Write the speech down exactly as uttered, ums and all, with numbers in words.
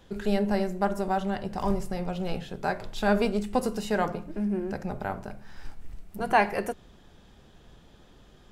klienta jest bardzo ważne i to on jest najważniejszy, tak? Trzeba wiedzieć, po co to się robi, mhm. tak naprawdę. No tak, to